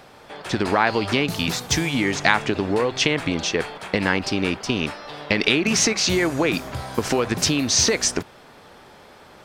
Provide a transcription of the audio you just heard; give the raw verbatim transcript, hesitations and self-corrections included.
to the rival Yankees two years after the World Championship in nineteen eighteen. An eighty-six year wait before the team's sixth